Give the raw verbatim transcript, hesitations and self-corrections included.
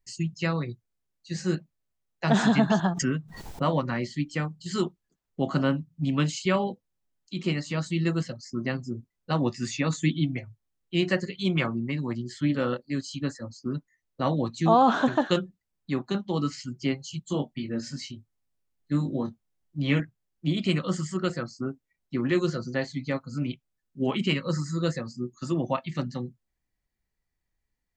睡觉诶，就是当时间值，然后我拿来睡觉，就是我可能你们需要一天需要睡六个小时这样子，然后我只需要睡一秒，因为在这个一秒里面我已经睡了六七个小时，然后我就哦，有更有更多的时间去做别的事情。就我你有你一天有二十四个小时，有六个小时在睡觉，可是你我一天有二十四个小时，可是我花一分钟